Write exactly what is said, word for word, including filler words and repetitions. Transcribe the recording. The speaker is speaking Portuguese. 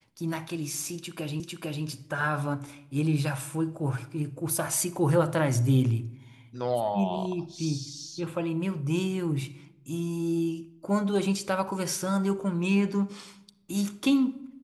que naquele sítio que a gente, que a gente tava, ele já foi, cor- o Saci correu atrás dele. Felipe, eu Nossa. falei, meu Deus. E quando a gente estava conversando, eu com medo, e quem?